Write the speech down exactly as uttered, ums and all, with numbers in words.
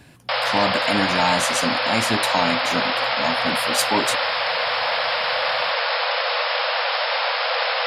Club Energize is an isotonic drink offered for sports.